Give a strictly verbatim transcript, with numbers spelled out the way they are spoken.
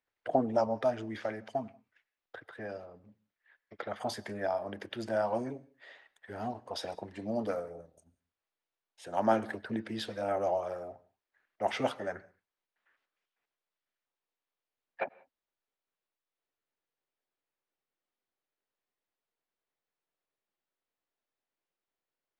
prendre l'avantage où il fallait prendre. Très, très, euh, donc la France était, euh, on était tous derrière eux. Puis, hein, quand c'est la Coupe du Monde, euh, c'est normal que tous les pays soient derrière leurs euh, leurs joueurs quand même.